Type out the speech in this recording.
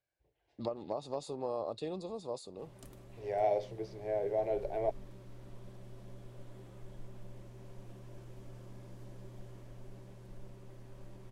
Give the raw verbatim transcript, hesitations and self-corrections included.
Wann warst, warst du mal Athen und sowas? Warst du, ne? Ja, ist schon ein bisschen her. Wir waren halt einmal.